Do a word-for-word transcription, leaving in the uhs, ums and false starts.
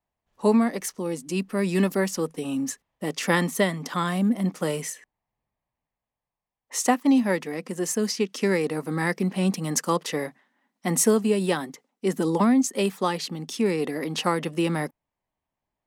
Homer explores deeper universal themes that transcend time and place. Stephanie Herdrick is Associate Curator of American Painting and Sculpture, and Sylvia Yunt is the Lawrence A. Fleischman Curator in charge of the American